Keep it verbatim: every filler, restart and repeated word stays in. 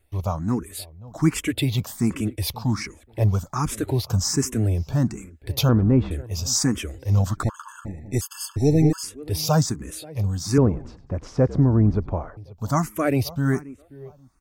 without notice. Quick strategic thinking is crucial, and with obstacles consistently impending, determination is essential in overcoming. It's willingness, decisiveness, and resilience that sets Marines apart. With our fighting spirit,